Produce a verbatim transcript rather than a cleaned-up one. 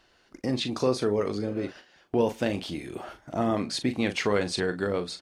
inching closer to what it was going to be. Well, thank you. Um, speaking of Troy and Sierra Groves,